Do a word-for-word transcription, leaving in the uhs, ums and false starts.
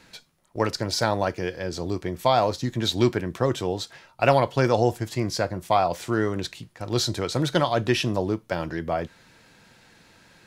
what it's going to sound like as a looping file. So you can just loop it in Pro Tools. I don't want to play the whole fifteen second file through and just keep listen to it. So I'm just going to audition the loop boundary by